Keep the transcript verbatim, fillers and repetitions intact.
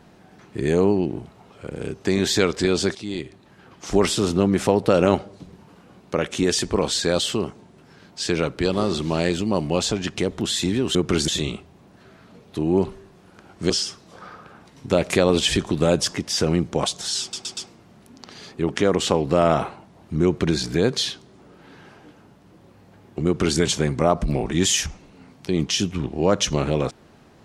eu é, tenho certeza que forças não me faltarão para que esse processo seja apenas mais uma amostra de que é possível, senhor presidente. Sim, tu vês daquelas dificuldades que te são impostas. Eu quero saudar o meu presidente, o meu presidente da Embrapa, Maurício, tem tido ótima relação